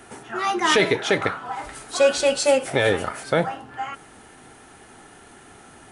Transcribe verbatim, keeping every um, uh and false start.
Shake it, shake it. Shake, shake, shake. There you go. See?